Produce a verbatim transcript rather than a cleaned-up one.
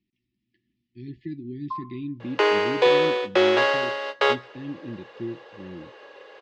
Alfred once again beat Woodburn Walker, this time in the third round.